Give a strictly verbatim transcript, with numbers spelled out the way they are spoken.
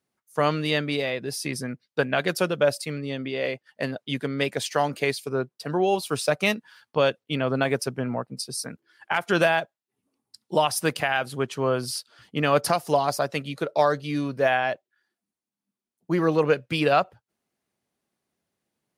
from the N B A this season. The Nuggets are the best team in the N B A, and you can make a strong case for the Timberwolves for second, but you know, the Nuggets have been more consistent. After that, lost to the Cavs, which was, you know, a tough loss. I think you could argue that we were a little bit beat up